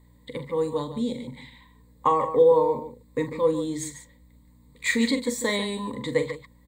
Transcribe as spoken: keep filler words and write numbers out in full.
employee well-being? Are all employees treated the same? Do they